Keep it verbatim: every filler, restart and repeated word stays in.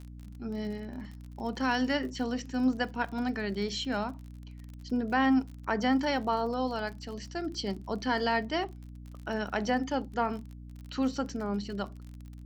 Eee, otelde çalıştığımız departmana göre değişiyor. Şimdi ben acentaya bağlı olarak çalıştığım için otellerde e, acentadan tur satın almış ya da